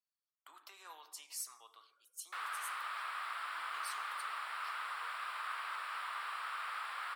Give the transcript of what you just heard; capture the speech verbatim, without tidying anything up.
Дүүтэйгээ уулзъя гэсэн бодол эцсийн эцэст. Энэ суугч.